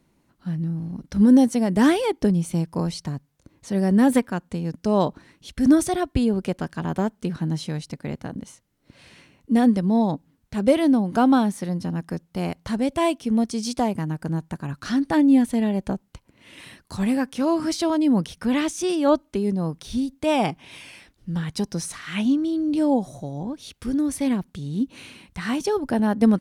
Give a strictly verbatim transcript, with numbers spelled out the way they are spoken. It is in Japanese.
あの友達がダイエットに成功した。それがなぜかっていうと、ヒプノセラピーを受けたからだっていう話をしてくれたんです。なんでも食べるのを我慢するんじゃなくって、食べたい気持ち自体がなくなったから簡単に痩せられたって。これが恐怖症にも効くらしいよっていうのを聞いて、まあちょっと催眠療法、ヒプノセラピー大丈夫かな。でも